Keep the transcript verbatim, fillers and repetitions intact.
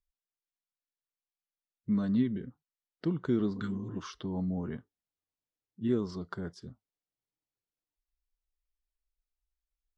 На небе только и разговоров, что о море и о закате.